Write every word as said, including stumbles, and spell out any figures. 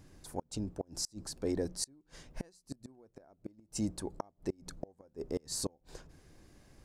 fourteen point six beta two has to do with the ability to update over the air. So